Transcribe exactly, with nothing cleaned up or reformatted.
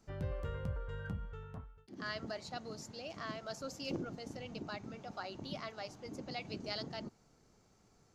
I am Varsha Bosle. I am Associate Professor in Department of I T and Vice Principal at Vidyalanka.